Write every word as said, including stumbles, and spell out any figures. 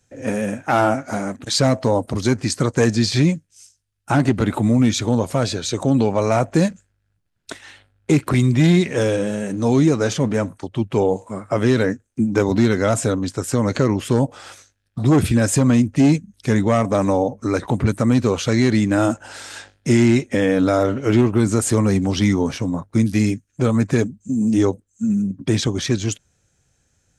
eh, ha, ha pensato a progetti strategici anche per i comuni di seconda fascia, secondo vallate, e quindi eh, noi adesso abbiamo potuto avere, devo dire grazie all'amministrazione Caruso, due finanziamenti che riguardano il completamento della Sagherina e eh, la riorganizzazione di Mosigo, insomma, quindi veramente io mh, penso che sia giusto